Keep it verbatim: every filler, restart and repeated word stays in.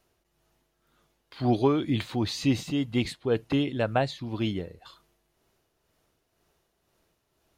Pour eux, il faut cesser d'exploiter la masse ouvrière.